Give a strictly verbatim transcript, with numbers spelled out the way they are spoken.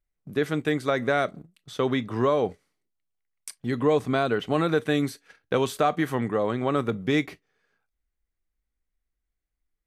different things like that. So we grow. Your growth matters. One of the things that will stop you from growing, one of the big